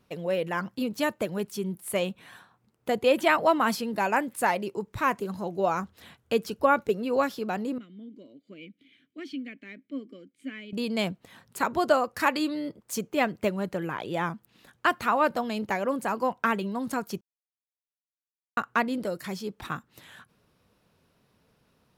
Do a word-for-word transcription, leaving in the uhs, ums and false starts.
电话的人，因为遮电话真济。在第一遮，我嘛先甲咱在你有拍电互我的一寡朋友，我希望你嘛莫误会。我先甲大家报告在恁呢，差不多较啉一点电话就来啊。啊头啊，当然大家拢知影讲阿玲拢操一，啊阿玲就开始拍。